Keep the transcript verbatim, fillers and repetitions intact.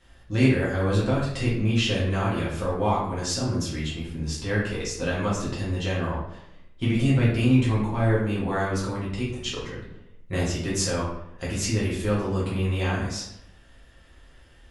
Later, I was about to take Misha and Nadia for a walk when a summons reached me from the staircase that I must attend the general. He began by deigning to inquire of me where I was going to take the children, and as he did so, I could see that he failed to look me in the eyes.